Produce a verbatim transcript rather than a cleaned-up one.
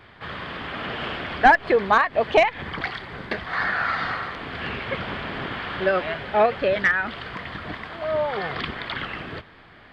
Not too much, okay? Look, okay now. Oh.